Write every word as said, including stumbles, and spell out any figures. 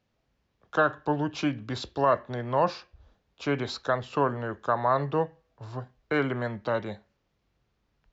как получить бесплатный нож через консольную команду в elementary